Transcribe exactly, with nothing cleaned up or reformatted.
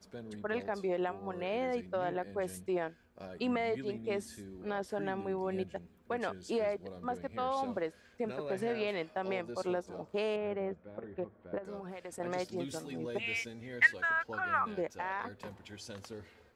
por el cambio de la moneda y toda la cuestión. Y Medellín, que es una zona muy bonita. Bueno, y hay, más que todo hombres, siento que se vienen también por las mujeres, porque las mujeres en Medellín son muy bellas. En toda Colombia.